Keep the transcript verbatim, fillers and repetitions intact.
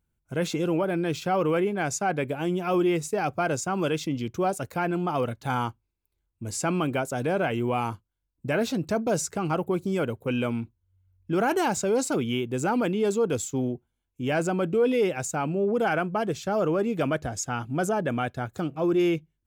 Rashin irin waɗannan shawarwari na sa daga an yi aure sai a fara samun rashin jituwa tsakanin ma'aurata, musamman ga tsadar rayuwa da rashin tabbas kan harkokin yau da kullum. Lura da sauye-sauye da zamani ya zo da su, ya zama dole a samu wuraren ba da shawarwari ga matasa, maza da mata kan aure